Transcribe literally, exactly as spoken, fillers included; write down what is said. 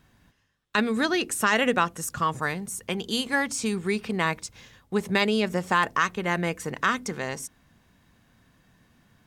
I'm really excited about this conference and eager to reconnect with many of the F A T academics and activists